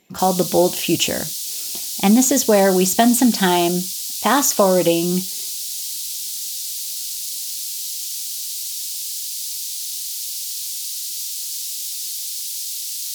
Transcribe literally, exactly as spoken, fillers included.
called The Bold Future. And this is where we spend some time fast forwarding